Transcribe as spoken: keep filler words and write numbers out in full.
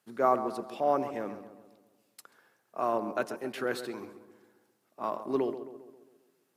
of God was upon him. Um, that's an interesting uh, little